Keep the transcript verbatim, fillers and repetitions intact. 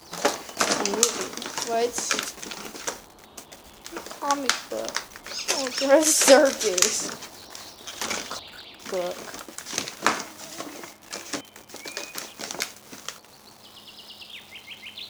我来吃 comic book. Oh, there's a circus book.